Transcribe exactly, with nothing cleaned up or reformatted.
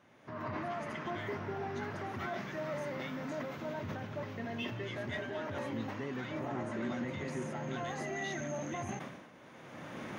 Dès le soir, c'est mon écrit de Paris.